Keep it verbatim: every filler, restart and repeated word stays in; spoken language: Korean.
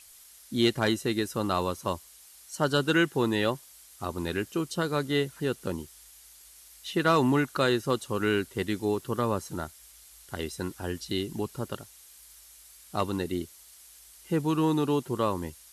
이에 다윗에게서 나와서 사자들을 보내어 아브넬을 쫓아가게 하였더니 시라 우물가에서 저를 데리고 돌아왔으나 다윗은 알지 못하더라. 아브넬이 헤브론으로 돌아오매